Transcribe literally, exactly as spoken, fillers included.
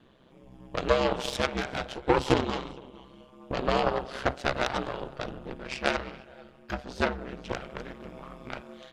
ولو سمعت أذن ولو خطر على قلب بشر أفضل من جابر بن محمد